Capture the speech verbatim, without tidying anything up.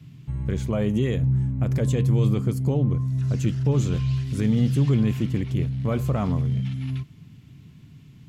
Пришла идея откачать воздух из колбы, а чуть позже заменить угольные фитильки вольфрамовыми.